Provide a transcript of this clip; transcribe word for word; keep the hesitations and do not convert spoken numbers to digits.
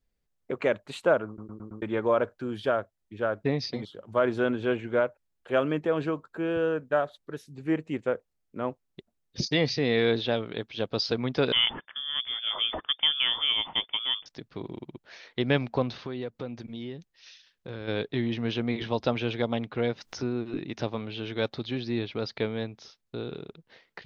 eu quero testar. E agora que tu já, já sim, sim. tens vários anos a jogar, realmente é um jogo que dá para se divertir, tá? Não? Sim, sim, eu já, eu já passei muito. Tipo, e mesmo quando foi a pandemia, uh, eu e os meus amigos voltámos a jogar Minecraft uh, e estávamos a jogar todos os dias, basicamente. Uh,